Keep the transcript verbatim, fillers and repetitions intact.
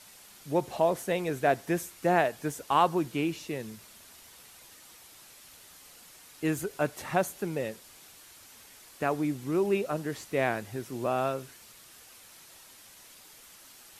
what Paul's saying is that this debt, this obligation, is a testament that we really understand his love